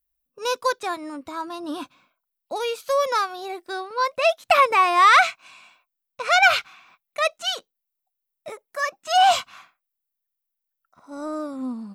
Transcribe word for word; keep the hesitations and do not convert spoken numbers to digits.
猫ちゃんのためにおいしそうなミルク持ってきたんだよ。ほら、こっちこっち。ふーん。